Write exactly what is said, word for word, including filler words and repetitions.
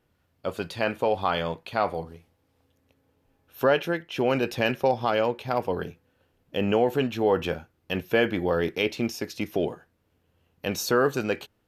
of the tenth Ohio Cavalry. Frederick joined the tenth Ohio Cavalry in northern Georgia in February eighteen sixty-four and served in the